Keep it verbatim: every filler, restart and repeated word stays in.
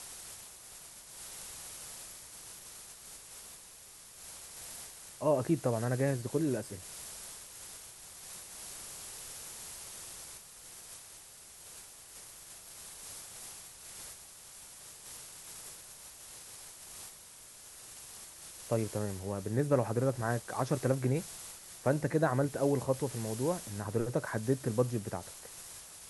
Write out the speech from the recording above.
اه اكيد طبعا، انا جاهز لكل الاسئله. طيب تمام، هو بالنسبه لو حضرتك معاك عشرة آلاف جنيه، فانت كده عملت اول خطوه في الموضوع، ان حضرتك حددت البادجت بتاعتك.